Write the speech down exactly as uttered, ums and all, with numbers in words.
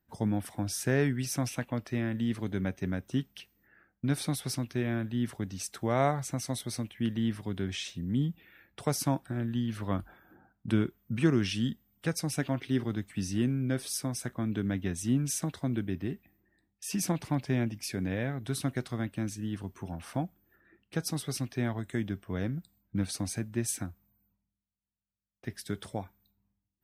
Roman français, huit cent cinquante et un livres de mathématiques, neuf cent soixante et un livres d'histoire, cinq cent soixante-huit livres de chimie, trois cent un livres de biologie, quatre cent cinquante livres de cuisine, neuf cent cinquante-deux magazines, cent trente-deux B D, six cent trente et un dictionnaires, deux cent quatre-vingt-quinze livres pour enfants, quatre cent soixante et un recueils de poèmes, neuf cent sept dessins. Texte trois.